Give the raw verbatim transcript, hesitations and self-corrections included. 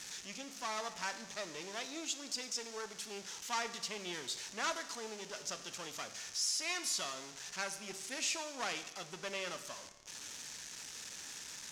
You can file a patent pending, and that usually takes anywhere between five to ten years. Now they're claiming it's up to twenty-five. Samsung has the official right of the banana phone.